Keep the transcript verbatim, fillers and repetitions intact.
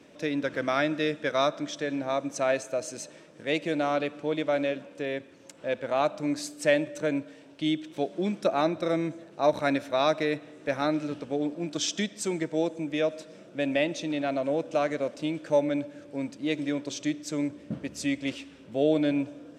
In der Gemeinde Beratungsstellen haben, sei es, dass es regionale, polyvalente Beratungszentren gibt, wo unter anderem auch eine Frage behandelt oder wo Unterstützung geboten wird, wenn Menschen in einer Notlage dorthin kommen und irgendwie Unterstützung bezüglich Wohnen